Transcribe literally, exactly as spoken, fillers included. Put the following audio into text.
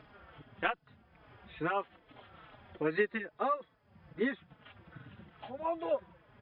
Yat. Sınav. Vaziyeti al. Bir. Komando.